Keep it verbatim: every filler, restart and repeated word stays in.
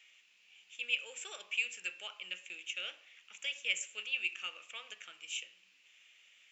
He may also appeal to the board in the future after he has fully recovered from the condition.